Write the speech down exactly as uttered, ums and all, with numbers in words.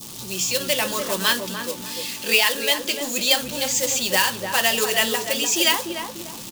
tu visión del amor romántico, ¿realmente cubrían tu necesidad para lograr la felicidad?